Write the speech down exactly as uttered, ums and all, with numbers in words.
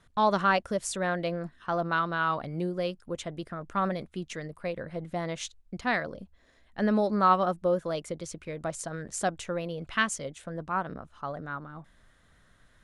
All the high cliffs surrounding Halemaumau and New Lake, which had become a prominent feature in the crater, had vanished entirely, and the molten lava of both lakes had disappeared by some subterranean passage from the bottom of Halemaumau.